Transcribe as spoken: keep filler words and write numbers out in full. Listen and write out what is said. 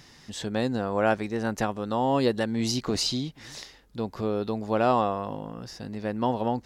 une semaine, euh, voilà, avec des intervenants. Il y a de la musique aussi. Donc, euh, donc voilà, euh, c'est un événement vraiment